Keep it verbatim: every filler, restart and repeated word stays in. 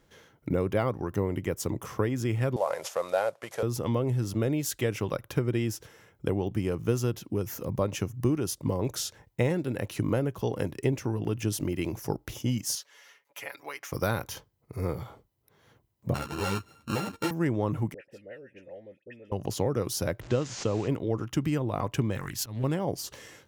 No doubt we're going to get some crazy headlines from that, because among his many scheduled activities, there will be a visit with a bunch of Buddhist monks and an ecumenical and interreligious meeting for peace. Can't wait for that. Ugh. By the way, not everyone who gets a marriage annulment in the Novus Ordo sect does so in order to be allowed to marry someone else.